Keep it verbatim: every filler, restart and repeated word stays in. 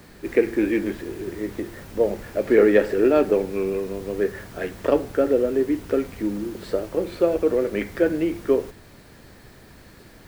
Quelques-unes, bon, a priori a celle-là, dont on avait ai trauca dalla levita al chiuso, rossa, la meccanico.